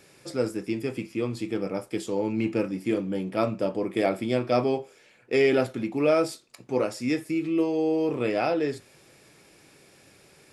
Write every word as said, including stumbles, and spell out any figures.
Las de ciencia ficción sí que es verdad que son mi perdición, me encanta, porque al fin y al cabo eh, las películas, por así decirlo, reales,